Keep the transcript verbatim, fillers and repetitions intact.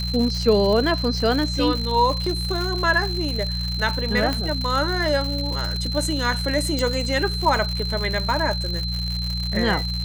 Funciona, funciona sim. Funcionou, que foi uma maravilha. Na primeira uhum. semana, eu não... Tipo assim, eu falei assim, joguei dinheiro fora, porque também não é barato, né? É. Não.